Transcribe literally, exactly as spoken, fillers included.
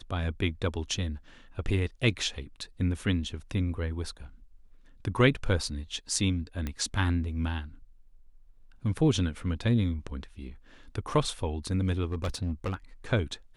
by a big double chin, appeared egg-shaped in the fringe of thin grey whisker. The great personage seemed an expanding man. Unfortunate from a tailoring point of view, the cross folds in the middle of a buttoned black coat